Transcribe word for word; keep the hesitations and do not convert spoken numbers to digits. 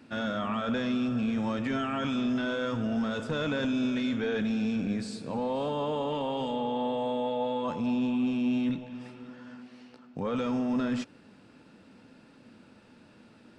عليه وجعلناه مثلا لبني إسرائيل ولو نشاء